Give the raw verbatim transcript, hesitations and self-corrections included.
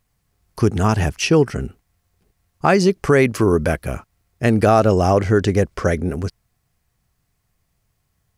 could not have children. Isaac prayed for Rebekah, and God allowed her to get pregnant with